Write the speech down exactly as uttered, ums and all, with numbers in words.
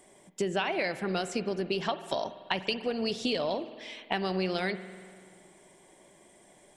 desire for most people to be helpful. I think when we heal and when we learn